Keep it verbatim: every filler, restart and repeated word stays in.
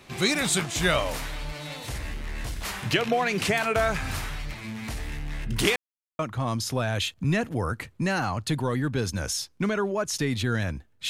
Peterson Show. Good morning, Canada. Get dot com slash network now to grow your business, no matter what stage you're in.